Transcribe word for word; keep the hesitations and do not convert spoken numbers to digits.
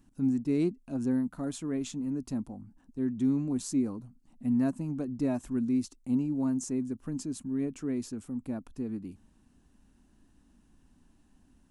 From the date of their incarceration in the temple, their doom was sealed, and nothing but death released anyone save the Princess Maria Theresa from captivity.